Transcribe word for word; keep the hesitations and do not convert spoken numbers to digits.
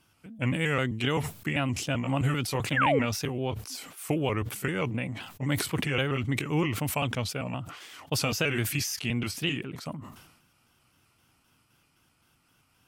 en ögrupp egentligen där man huvudsakligen ägnar sig åt fåruppfödning. De exporterar ju väldigt mycket ull från Falklandsöarna. Och sen så är det ju fiskeindustri liksom.